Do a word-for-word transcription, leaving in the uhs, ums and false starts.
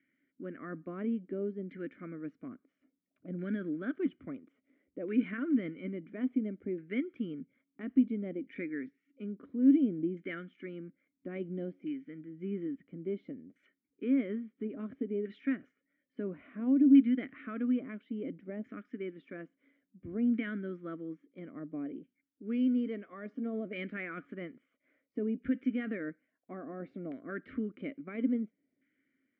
when our body goes into a trauma response. And one of the leverage points that we have then in addressing and preventing epigenetic triggers, including these downstream diagnoses and diseases, conditions, is the oxidative stress. So how do we do that? How do we actually address oxidative stress, bring down those levels in our body? We need an arsenal of antioxidants. So we put together our arsenal, our toolkit, vitamins.